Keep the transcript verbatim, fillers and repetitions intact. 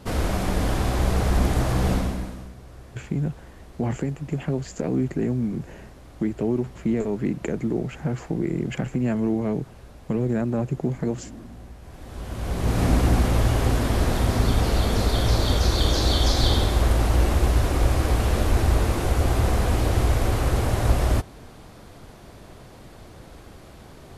فينا، وعارفين تديهم حاجة بسيطة قوي تلاقيهم بيطوروا فيها وبيتجادلوا ومش عارف ومش عارفين يعملوها، واللي هو يا جدعان ده اعطيكوا حاجة بسيطة.